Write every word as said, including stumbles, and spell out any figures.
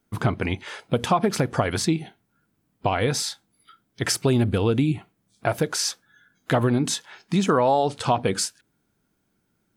company. But topics like privacy, bias, explainability, ethics, governance, these are all topics